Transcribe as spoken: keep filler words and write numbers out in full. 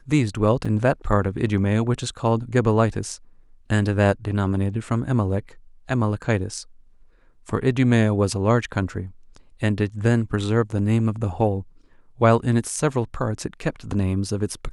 These dwelt in that part of Idumea which is called Gebalitis, and that denominated from Amalek, Amalekitis. For Idumea was a large country, and did then preserve the name of the whole, while in its several parts it kept the names of its